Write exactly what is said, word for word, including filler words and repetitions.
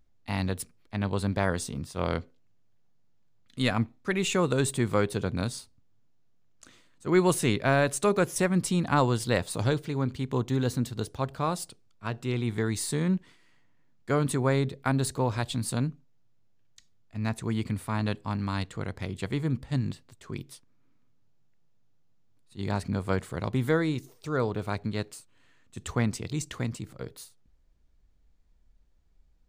and it's and it was embarrassing. So yeah, I'm pretty sure those two voted on this. So we will see. Uh, it's still got seventeen hours left. So hopefully when people do listen to this podcast, ideally very soon, go into Wade underscore Hutchinson. And that's where you can find it on my Twitter page. I've even pinned the tweet. So you guys can go vote for it. I'll be very thrilled if I can get to twenty, at least twenty votes.